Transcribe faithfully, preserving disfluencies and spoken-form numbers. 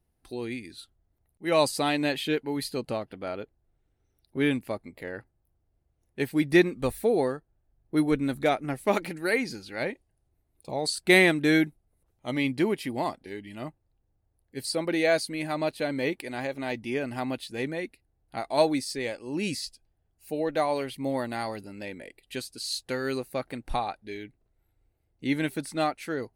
employees. We all signed that shit, but we still talked about it. We didn't fucking care. If we didn't before, we wouldn't have gotten our fucking raises, right? It's all scam, dude. I mean, do what you want, dude, you know? If somebody asks me how much I make and I have an idea on how much they make, I always say at least four dollars more an hour than they make. Just to stir the fucking pot, dude. Even if it's not true.